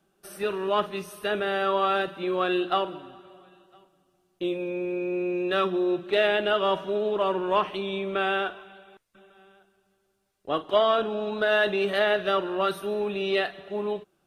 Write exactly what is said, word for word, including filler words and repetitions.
السر في السماوات والأرض إنه كان غفورا رحيما وقالوا ما لهذا الرسول يأكل